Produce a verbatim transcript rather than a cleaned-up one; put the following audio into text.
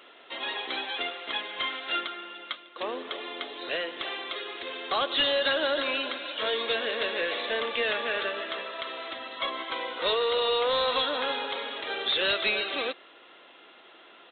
Acırani hange sengere kova jabi